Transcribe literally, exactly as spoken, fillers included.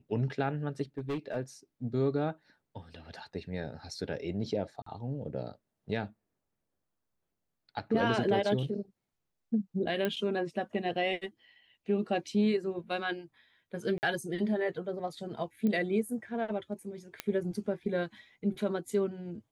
Unklaren man sich bewegt als Bürger. Und da dachte ich mir, hast du da ähnliche Erfahrungen oder ja, aktuelle Ja, leider Situation? schon. Leider schon. Also ich glaube generell Bürokratie, so weil man das irgendwie alles im Internet oder sowas schon auch viel erlesen kann, aber trotzdem habe ich das Gefühl, da sind super viele Informationen